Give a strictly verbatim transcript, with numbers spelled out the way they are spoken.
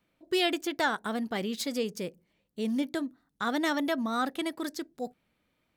കോപ്പിയടിച്ചിട്ടാ അവൻ പരീക്ഷ ജയിച്ചെ, എന്നിട്ടും അവൻ അവന്റെ മാർക്കിനെക്കുറിച്ച് പൊ